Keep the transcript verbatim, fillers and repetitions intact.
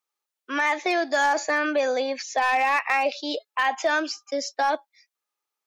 Matthew doesn't believe Sarah and he attempts to stop